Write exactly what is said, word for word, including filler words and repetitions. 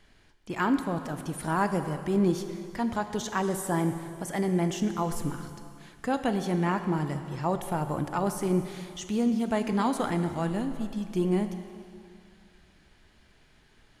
Die Antwort auf die Frage, wer bin ich, kann praktisch alles sein, was einen Menschen ausmacht. Körperliche Merkmale wie Hautfarbe und Aussehen spielen hierbei genauso eine Rolle wie die Dinge, die